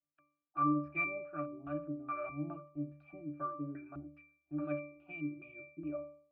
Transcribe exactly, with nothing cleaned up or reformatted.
I'm scanning from one to not at all and ten for very much. How much pain do you feel?